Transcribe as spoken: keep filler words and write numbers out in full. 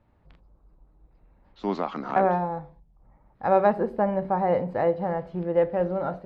So Sachen halt. Aber, aber was ist dann eine Verhaltensalternative der Person aus